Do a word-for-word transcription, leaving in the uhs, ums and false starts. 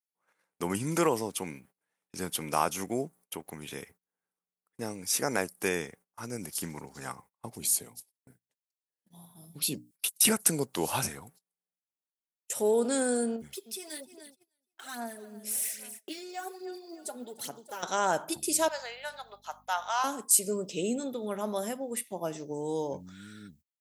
너무 힘들어서 좀 이제 좀 놔주고 조금 이제 그냥 시간 날 때 하는 느낌으로 그냥 하고 있어요. 아, 혹시 피티 같은 것도 하세요? 저는 네. 피티는 한 일 년 정도 받다가 피티샵에서 일 년 정도 받다가 지금은 개인 운동을 한번 해보고 싶어가지고 음.